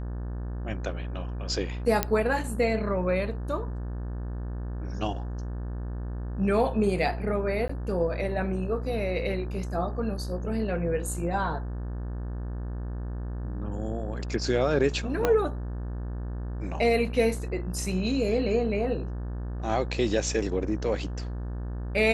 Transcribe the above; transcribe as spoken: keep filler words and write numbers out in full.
Cuéntame, no, no sé. ¿Te acuerdas de Roberto? No. No, mira, Roberto, el amigo que, el que estaba con nosotros en la universidad. No, ¿el que estudiaba derecho? No No, lo, no. el que es, eh, sí, él, él, él. Ah, ok, ya sé, el gordito bajito.